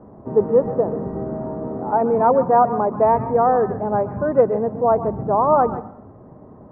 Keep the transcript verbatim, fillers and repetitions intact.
the distance. I mean, I was out in my backyard and I heard it, and it's like a dog